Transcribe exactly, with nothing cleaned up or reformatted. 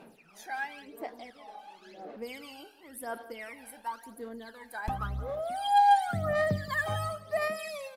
trying to edit. Vinny is up there. He's about to do another dive bomb.